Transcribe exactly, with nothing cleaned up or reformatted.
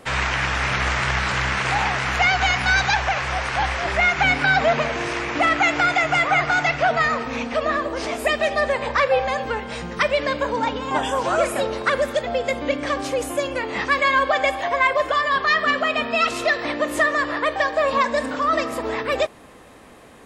Reverend Mother! Reverend Mother! Reverend Mother! Reverend Mother, come out! Come out! Reverend Mother, I remember. I remember who I am. Who are you? See, I was going to be this big country singer, and I went this, and I was going on my way to Nashville, but somehow I felt I had this calling, so I just...